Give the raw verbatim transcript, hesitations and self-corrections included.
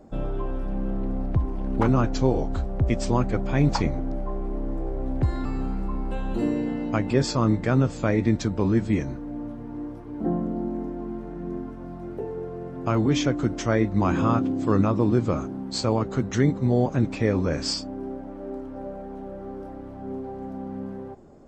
When I talk, it's like a painting. I guess I'm gonna fade into Bolivian. I wish I could trade my heart for another liver, so I could drink more and care less.